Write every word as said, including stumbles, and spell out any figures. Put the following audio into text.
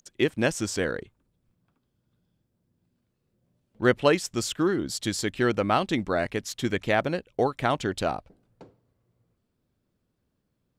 if necessary. Replace the screws to secure the mounting brackets to the cabinet or countertop.